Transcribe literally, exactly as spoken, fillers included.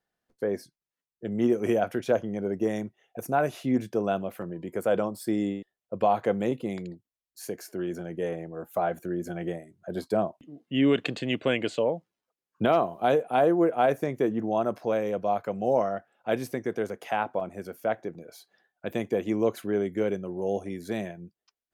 face immediately after checking into the game. It's not a huge dilemma for me because I don't see Ibaka making six threes in a game or five threes in a game. I just don't. You would continue playing Gasol? No, I, I would. I think that you'd want to play Ibaka more. I just think that there's a cap on his effectiveness. I think that he looks really good in the role he's in.